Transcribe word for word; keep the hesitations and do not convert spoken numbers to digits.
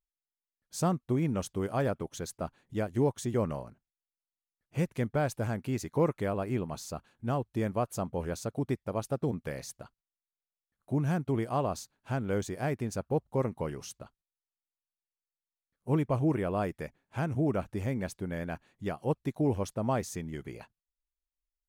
Santtu innostui ajatuksesta ja juoksi jonoon. Hetken päästä hän kiisi korkealla ilmassa, nauttien vatsanpohjassa kutittavasta tunteesta. Kun hän tuli alas, hän löysi äitinsä popcorn-kojusta. Olipa hurja laite, hän huudahti hengästyneenä ja otti kulhosta maissinjyviä.